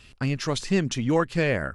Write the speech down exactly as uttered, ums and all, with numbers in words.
I entrust him to your care.